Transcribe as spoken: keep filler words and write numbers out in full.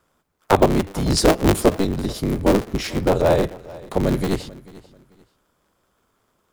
Aber mit dieser unverbindlichen Wolkenschieberei kommen wir